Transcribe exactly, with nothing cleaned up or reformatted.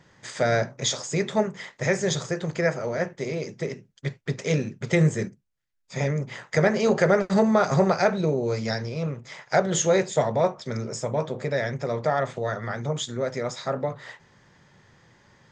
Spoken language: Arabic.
فشخصيتهم تحس ان شخصيتهم كده في اوقات ايه ت- بت- بتقل بتنزل. فاهمني؟ وكمان ايه وكمان هم هم قابلوا يعني ايه قابلوا شويه صعوبات من الاصابات وكده. يعني انت لو تعرف هو ما عندهمش دلوقتي راس حربه.